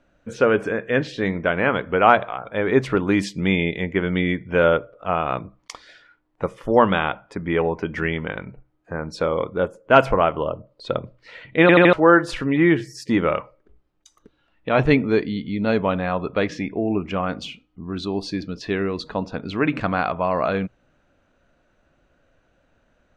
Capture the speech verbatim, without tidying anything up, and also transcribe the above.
So it's an interesting dynamic, but I, I it's released me and given me the um, the format to be able to dream in, and so that's that's what I've loved. So, any words from you, Steve-O? Yeah, I think that you know by now that basically all of Giant's resources, materials, content has really come out of our own